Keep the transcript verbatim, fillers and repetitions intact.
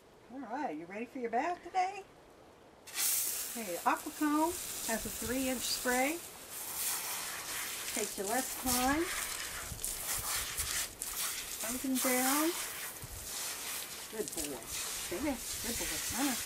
Alright, you ready for your bath today? Okay, Aquacomb has a three inch spray. Takes you less time. Open down. Good boy. Baby, good boy. Huh?